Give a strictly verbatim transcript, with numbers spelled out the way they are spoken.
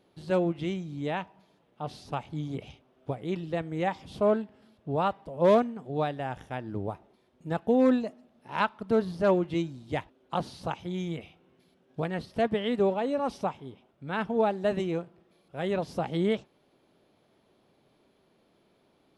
الزوجية الصحيح، وإن لم يحصل وطء ولا خلوة. نقول عقد الزوجية الصحيح ونستبعد غير الصحيح. ما هو الذي غير الصحيح؟